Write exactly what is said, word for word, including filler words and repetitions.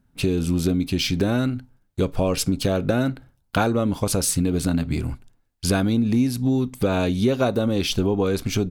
که زوزه میکشیدن یا پارس میکردن قلبم میخواست از سینه بزنه بیرون. زمین لیز بود و یه قدم اشتباه باعث میشد